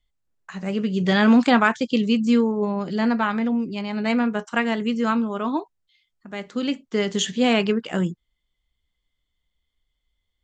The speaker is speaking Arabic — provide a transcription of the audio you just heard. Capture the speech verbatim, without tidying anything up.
هتعجبك جدا. انا ممكن ابعت لك الفيديو اللي انا بعمله، يعني انا دايما بتفرج على الفيديو واعمل وراهم. هبعتهولك ت- تشوفيها، هيعجبك قوي.